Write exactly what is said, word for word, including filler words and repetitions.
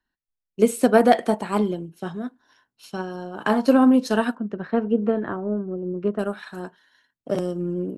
لسه بدأت أتعلّم فاهمة؟ فأنا طول عمري بصراحة كنت باخاف جدًا أعوم، ولمّا جيت أروح آمم